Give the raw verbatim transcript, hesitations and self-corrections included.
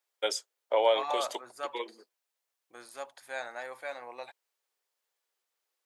بس هو اه الكوست بالظبط. بالظبط فعلا، ايوه فعلا والله.